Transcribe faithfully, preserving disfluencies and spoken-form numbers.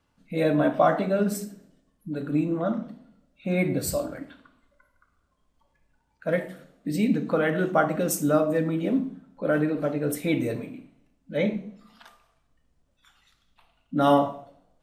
Here my particles, the green one, hate the solvent. Correct? You see, the colloidal particles love their medium, colloidal particles hate their medium, right? Now,